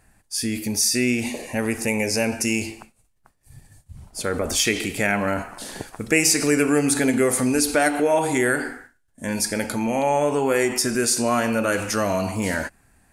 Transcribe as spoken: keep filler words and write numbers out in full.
So you can see everything is empty. Sorry about the shaky camera. But basically the room's gonna go from this back wall here, and it's gonna come all the way to this line that I've drawn here.